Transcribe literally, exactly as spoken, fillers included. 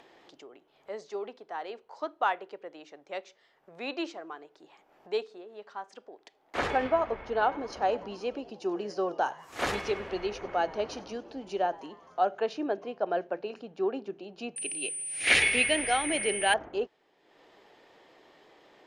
की जोड़ी। इस जोड़ी की तारीफ खुद पार्टी के प्रदेश अध्यक्ष वी डी शर्मा ने की है। देखिए ये खास रिपोर्ट। खंडवा उपचुनाव में छाई बीजेपी की जोड़ी जोरदार। बीजेपी प्रदेश उपाध्यक्ष ज्योति जिराती और कृषि मंत्री कमल पटेल की जोड़ी जुटी जीत के लिए। भीगन गांव में दिन रात एक